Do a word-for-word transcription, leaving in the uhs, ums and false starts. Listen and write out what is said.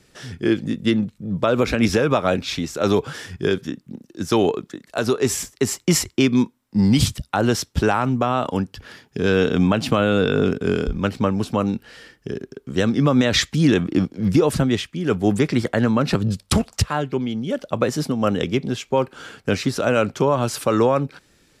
den Ball wahrscheinlich selber reinschießt. Also so, also es, es ist eben nicht alles planbar und äh, manchmal, äh, manchmal muss man, äh, wir haben immer mehr Spiele. Wie oft haben wir Spiele, wo wirklich eine Mannschaft total dominiert, aber es ist nun mal ein Ergebnissport, dann schießt einer ein Tor, hast verloren.